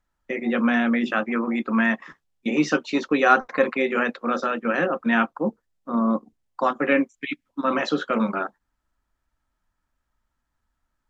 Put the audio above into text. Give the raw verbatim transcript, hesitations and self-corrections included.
है कि जब मैं मेरी शादी होगी तो मैं यही सब चीज को याद करके जो है थोड़ा सा जो है अपने आप को कॉन्फिडेंट महसूस करूंगा।